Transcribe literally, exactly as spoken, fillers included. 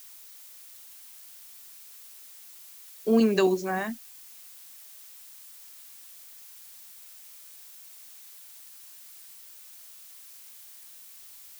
Windows, né?